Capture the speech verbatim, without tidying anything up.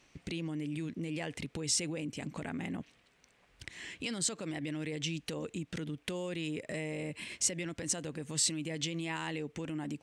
il primo, negli, negli altri poi seguenti ancora meno. Io non so come abbiano reagito i produttori, eh, se abbiano pensato che fosse un'idea geniale oppure una di